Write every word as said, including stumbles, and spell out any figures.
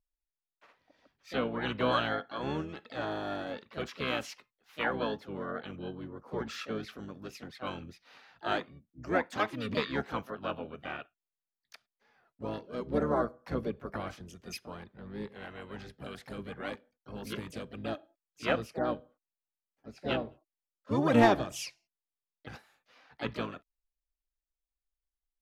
So we're going to go on our own uh, Coach K-esque farewell tour, and we'll we record shows from listeners' homes. Uh, Greg, talk to me about your comfort level with that. Well, uh, what are our COVID precautions at this point? I mean, I mean we're just post-COVID, right? The whole state's opened up. So yep. let's go. Let's go. Yep. Who would have us? I don't know.